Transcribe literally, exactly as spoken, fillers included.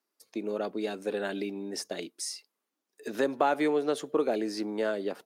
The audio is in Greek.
την ώρα που η αδρεναλίνη είναι στα ύψη. Δεν πάβει όμως να σου προκαλεί ζημιά, γι' αυτό